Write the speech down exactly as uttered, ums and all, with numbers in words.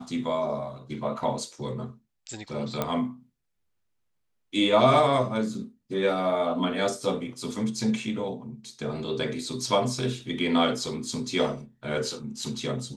die war, die war Chaos pur, ne? Sind die Da, groß? da haben, ja, also der, mein erster wiegt so fünfzehn Kilo und der andere, denke ich, so zwanzig. Wir gehen halt zum, zum Tier, äh, zum, zum Tier, zum